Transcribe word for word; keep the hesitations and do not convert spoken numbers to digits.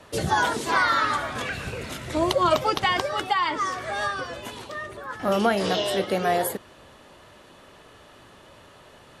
Oo, putas, putas! A mai nap sütémája